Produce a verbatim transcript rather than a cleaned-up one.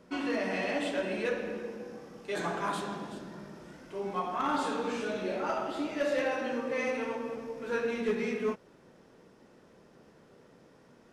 हैं शरीयत के मकासद। तो मकासद शरीयत आप सीधे से आदमी को कहेंगे, जो जदीद जो